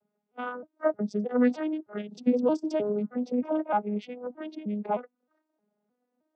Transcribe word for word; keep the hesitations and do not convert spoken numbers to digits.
Princes every tiny prince, was the totally prince, we got a copy, she was printing in color.